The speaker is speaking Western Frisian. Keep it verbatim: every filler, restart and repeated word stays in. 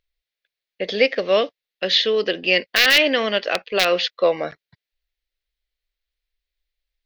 It like wol as soe der gjin ein oan it applaus komme.